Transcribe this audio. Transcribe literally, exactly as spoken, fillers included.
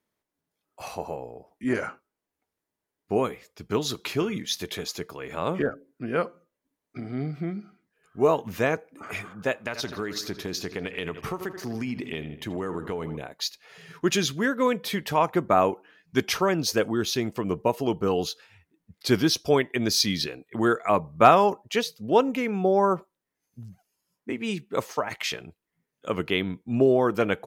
Oh. Yeah. Boy, the Bills will kill you statistically, huh? Yeah. Yep. Mm-hmm. Well, that that that's a great statistic and, and a perfect lead in to where we're going next, which is we're going to talk about the trends that we're seeing from the Buffalo Bills to this point in the season. We're about just one game more, maybe a fraction of a game more than a